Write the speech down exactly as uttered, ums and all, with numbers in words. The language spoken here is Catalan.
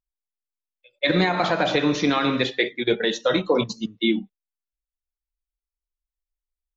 El terme ha passat a ser un sinònim despectiu de prehistòric o instintiu.